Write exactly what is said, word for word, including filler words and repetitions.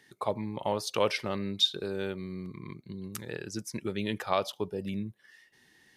kommen aus Deutschland, ähm, sitzen überwiegend in Karlsruhe, Berlin.